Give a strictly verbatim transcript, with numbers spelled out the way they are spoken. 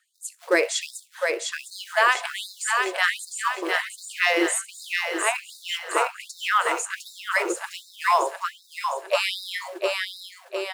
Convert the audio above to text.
great shows, great shows. That, that, that, that, because, because, I, to be honest, I'm great with y'all, y'all, and, and, and,